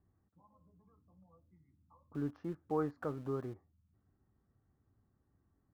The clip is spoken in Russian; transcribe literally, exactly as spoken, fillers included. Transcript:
включи в поисках дори